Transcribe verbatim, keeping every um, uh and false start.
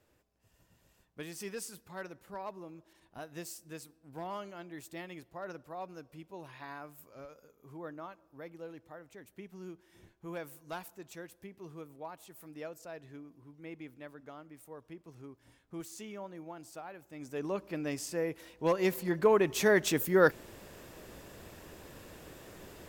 But you see, this is part of the problem. Uh, this this wrong understanding is part of the problem that people have uh, who are not regularly part of church. People who, who have left the church, people who have watched it from the outside, who, who maybe have never gone before, people who, who see only one side of things. They look and they say, well, if you go to church, if you're